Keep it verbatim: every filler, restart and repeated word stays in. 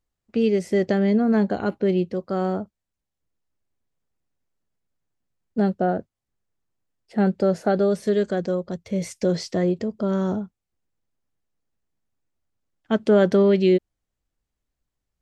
ピールするためのなんかアプリとか、なんかちゃんと作動するかどうかテストしたりとか、あとはどういう